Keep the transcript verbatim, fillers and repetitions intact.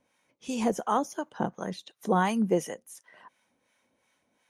He has also published Flying Visits.